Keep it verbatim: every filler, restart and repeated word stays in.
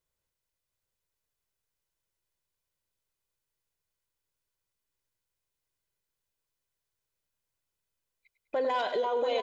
Pues la, la web,